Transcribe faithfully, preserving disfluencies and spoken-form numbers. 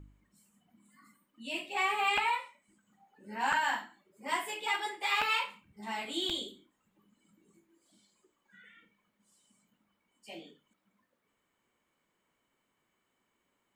ये क्या है? घ। घ से क्या बनता है? घड़ी। चलिए